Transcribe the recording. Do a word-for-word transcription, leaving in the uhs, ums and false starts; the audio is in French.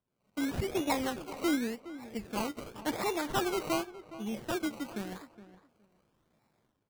Il fut également signé et peint auprès d'un fabricant, les Saint-Exupéry.